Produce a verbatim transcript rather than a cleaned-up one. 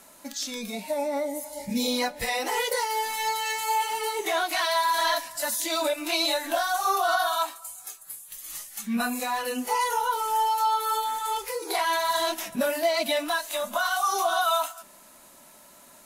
미치게 해 네 앞에 날 데려가 Just you and me alone 맘 가는 대로 그냥 널 내게 맡겨봐